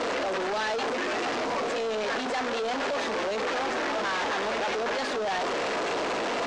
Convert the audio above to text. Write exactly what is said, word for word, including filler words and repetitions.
Uruguay eh, y también, por supuesto, a, a nuestra propia ciudad.